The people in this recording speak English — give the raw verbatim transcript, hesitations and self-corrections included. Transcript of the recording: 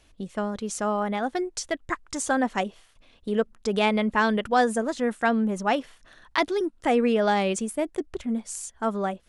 He thought he saw an elephant that practised on a fife. He looked again and found it was a letter from his wife. At length I realize, he said, the bitterness of life.